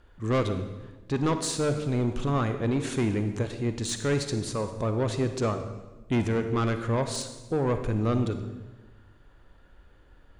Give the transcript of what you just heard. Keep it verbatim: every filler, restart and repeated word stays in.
Rudden did not certainly imply any feeling that he had disgraced himself by what he had done, either at Manor Cross or up in London.